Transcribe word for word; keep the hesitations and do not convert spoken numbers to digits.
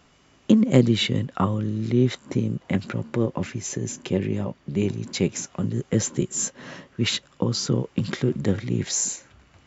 in addition our lift team and proper officers carry out daily checks on the estates which also include the lifts